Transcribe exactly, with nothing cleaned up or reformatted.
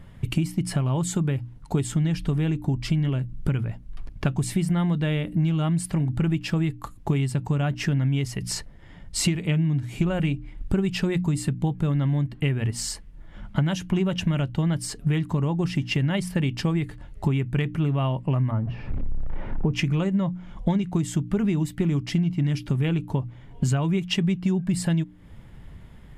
isticala osobe koje su nešto veliko učinile prve. Tako svi znamo da je Neil Armstrong prvi čovjek koji je zakoračio na mjesec, Sir Edmund Hillary prvi čovjek koji se popeo na Mont Everest, a naš plivač maratonac Veljko Rogošić je najstariji čovjek koji je preplivao La Manche. Očigledno, oni koji su prvi uspjeli učiniti nešto veliko, zauvijek će biti upisani